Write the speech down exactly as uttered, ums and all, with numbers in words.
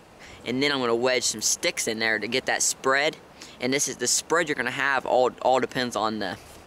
And then I'm going to wedge some sticks in there to get that spread. And this is the spread you're going to have all, all depends on the